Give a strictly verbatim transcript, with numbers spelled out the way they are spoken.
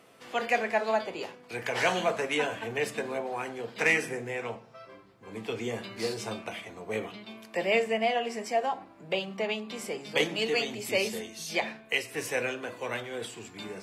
Porque recargo batería. Recargamos batería en este nuevo año, tres de enero. Bonito día, día en Santa Genoveva. tres de enero, licenciado, veinte veintiséis. dos mil veintiséis, ya. Este será el mejor año de sus vidas.